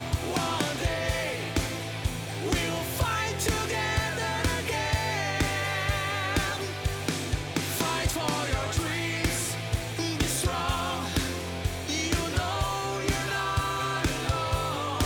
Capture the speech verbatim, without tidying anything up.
One day we'll fight together again. Fight for your dreams, be strong. You know you're not alone.